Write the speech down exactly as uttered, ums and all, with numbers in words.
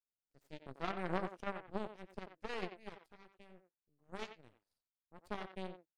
If I'm your host, John Wilkie, today we are talking greatness. We're talking